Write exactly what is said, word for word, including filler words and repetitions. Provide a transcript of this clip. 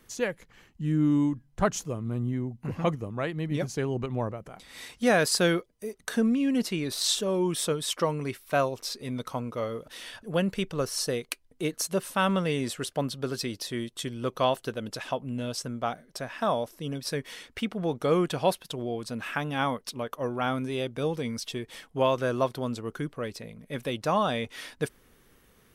sick, you touch them and you mm-hmm. hug them, right? Maybe you yep. can say a little bit more about that. Yeah, so community is so, so strongly felt in the Congo. When people are sick, it's the family's responsibility to to look after them and to help nurse them back to health. You know, so people will go to hospital wards and hang out like around the buildings to while their loved ones are recuperating. If they die, the